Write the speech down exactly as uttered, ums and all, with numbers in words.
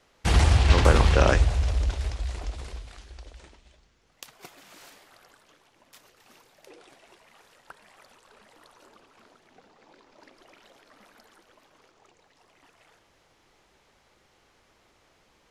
Hope I don't die.